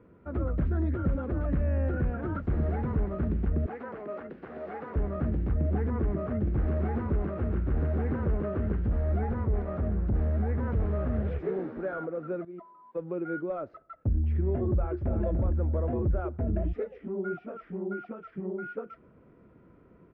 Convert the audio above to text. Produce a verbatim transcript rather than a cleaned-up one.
Прям разорви вырви глаз. Чкнул так, словно басом порвал зап. Еще чкнул, еще чкнул, еще чкнул, еще чкнул.